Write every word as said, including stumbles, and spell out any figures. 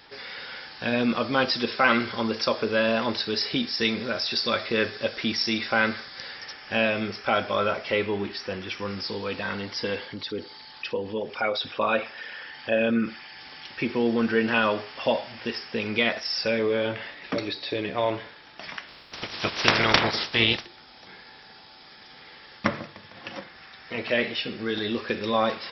Um, I've mounted a fan on the top of there onto a heatsink. That's just like a, a P C fan. Um, it's powered by that cable, which then just runs all the way down into, into a twelve volt power supply. Um, people are wondering how hot this thing gets, so uh, if I just turn it on up to normal speed. Okay, you shouldn't really look at the light.